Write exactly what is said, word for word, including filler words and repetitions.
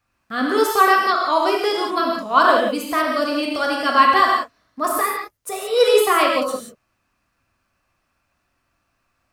हाम्रो सडकमा अवैध रूपमा घरहरू विस्तार गरिने तरिकाबाट म साँच्चै रिसाएको छु।